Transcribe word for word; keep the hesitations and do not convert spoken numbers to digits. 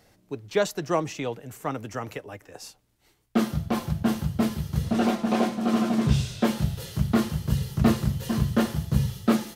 with just the drum shield in front of the drum kit like this.